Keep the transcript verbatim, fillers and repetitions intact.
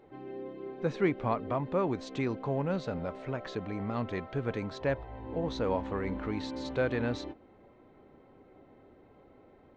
The three-part bumper with steel corners and the flexibly mounted pivoting step also offer increased sturdiness